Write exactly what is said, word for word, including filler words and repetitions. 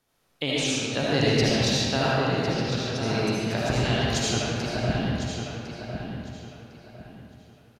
En su mitad derecha presenta la identificación anexo.